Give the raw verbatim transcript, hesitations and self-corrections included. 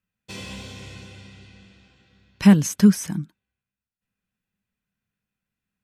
Pälstussen.